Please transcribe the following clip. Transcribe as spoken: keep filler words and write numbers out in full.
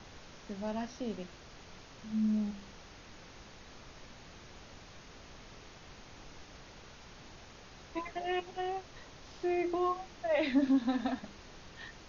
素晴らしいです。うん。えー、すごい。